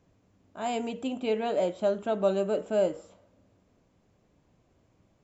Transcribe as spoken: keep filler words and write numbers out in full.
I am meeting Tyrell at Central Boulevard first